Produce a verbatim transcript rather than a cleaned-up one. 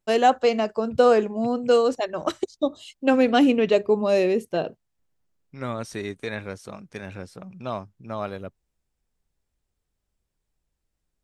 de la pena con todo el mundo, o sea, no, no, no me imagino ya cómo debe estar. No, sí, tienes razón, tienes razón. No, no vale la